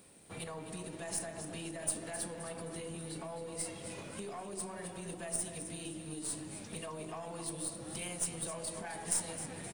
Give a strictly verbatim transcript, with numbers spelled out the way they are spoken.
you know, be the best I can be. That's what that's what Michael did. He was always he always wanted to be the best he could be. He was, you know, he always was dancing. He was always practicing.